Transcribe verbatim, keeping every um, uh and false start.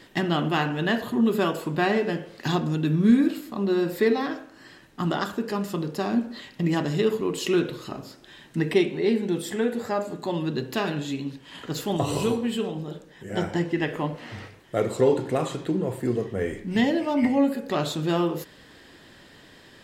En dan waren we net Groeneveld voorbij. Dan hadden we de muur van de villa aan de achterkant van de tuin. En die had een heel groot sleutelgat. En dan keken we even door het sleutelgat, dan konden we de tuin zien. Dat vonden we oh, zo bijzonder, ja. dat, dat je daar kon. Maar de grote klasse toen, of viel dat mee? Nee, dat was een behoorlijke klasse. Wel